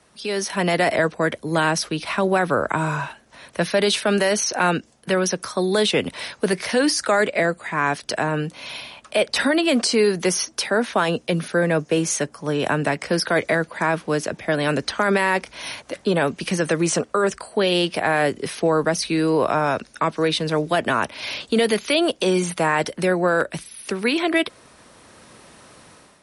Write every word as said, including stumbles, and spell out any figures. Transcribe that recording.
Tokyo's Haneda Airport last week. However, uh, the footage from this, um, there was a collision with a Coast Guard aircraft, um, it turning into this terrifying inferno, basically. Um, that Coast Guard aircraft was apparently on the tarmac, you know, because of the recent earthquake, uh, for rescue, uh, operations or whatnot. You know, the thing is that there were three hundred